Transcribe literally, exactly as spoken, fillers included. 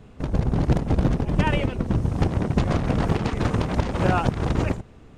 I can't even. Yeah.